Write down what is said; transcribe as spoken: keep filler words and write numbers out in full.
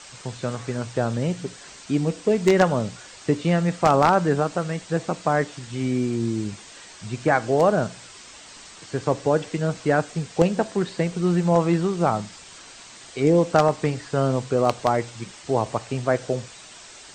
funciona o financiamento. E muito doideira, mano. Você tinha me falado exatamente dessa parte de, de que agora você só pode financiar cinquenta por cento dos imóveis usados. Eu tava pensando pela parte de, porra, pra quem vai comprar,